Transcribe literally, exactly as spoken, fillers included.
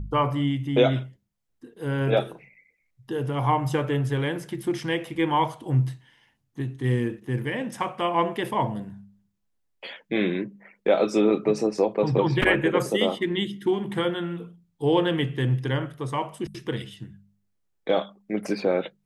Da die, Ja, die, äh, ja, da, da haben sie ja den Zelensky zur Schnecke gemacht und der, der, der Vance hat da angefangen. mhm. Ja, also das ist auch das, Und, was und ich der hätte meinte, das dass er da, sicher nicht tun können, ohne mit dem Trump das abzusprechen. ja, mit Sicherheit.